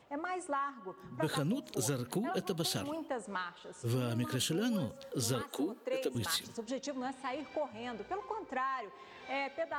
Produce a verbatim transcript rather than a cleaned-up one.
בחנות זרקו את הבשר, והמקרה שלנו זרקו את הביצים.